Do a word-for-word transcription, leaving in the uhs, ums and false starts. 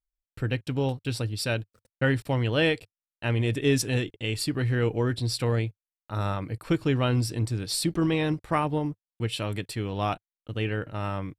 predictable, just like you said, very formulaic. I mean, it is a, a superhero origin story. Um, it quickly runs into the Superman problem, which I'll get to a lot later. Um,